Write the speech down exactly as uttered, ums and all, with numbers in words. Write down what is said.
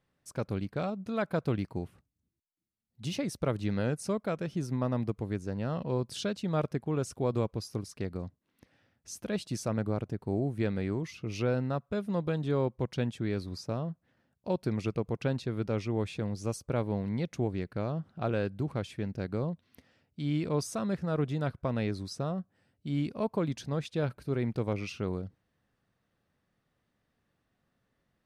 Z katolika dla katolików. Dzisiaj sprawdzimy, co katechizm ma nam do powiedzenia o trzecim artykule składu apostolskiego. Z treści samego artykułu wiemy już, że na pewno będzie o poczęciu Jezusa, o tym, że to poczęcie wydarzyło się za sprawą nie człowieka, ale Ducha Świętego, i o samych narodzinach Pana Jezusa i okolicznościach, które im towarzyszyły.